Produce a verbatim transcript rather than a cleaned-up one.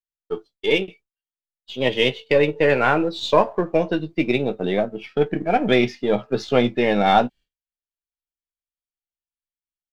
eu fiquei, tinha gente que era internada só por conta do tigrinho, tá ligado? Acho que foi a primeira vez que uma pessoa internada.